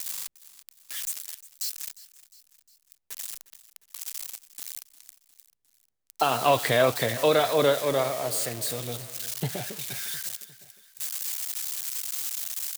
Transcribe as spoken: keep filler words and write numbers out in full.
Ah, ok, ok. Ora, ora, ora ha senso allora.